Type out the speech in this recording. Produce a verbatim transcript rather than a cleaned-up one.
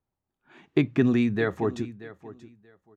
It can lead, therefore, to